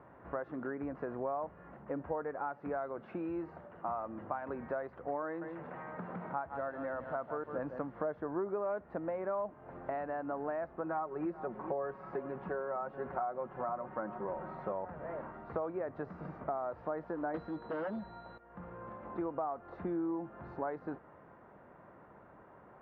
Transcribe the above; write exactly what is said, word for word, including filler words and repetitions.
Fresh ingredients as well. Imported Asiago cheese, um, finely diced orange, hot giardiniera peppers, and some fresh arugula, tomato, and then the last but not least, of course, signature uh, Chicago Toronto French rolls. So, so yeah, just uh, slice it nice and thin. Do about two slices.